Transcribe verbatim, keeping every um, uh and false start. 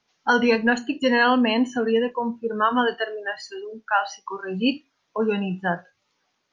El diagnòstic generalment s'hauria de confirmar amb la determinació d'un calci corregit o ionitzat.